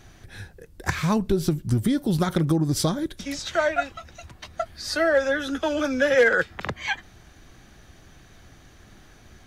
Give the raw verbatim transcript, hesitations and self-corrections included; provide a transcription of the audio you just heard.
How does the, the vehicle's not going to go to the side? He's trying to... Sir, there's no one there.